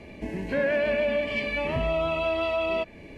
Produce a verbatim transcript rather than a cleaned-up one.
Krishna